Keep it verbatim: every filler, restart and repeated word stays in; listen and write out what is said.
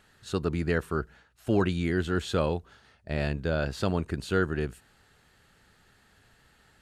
so they'll be there for forty years or so. And uh, someone conservative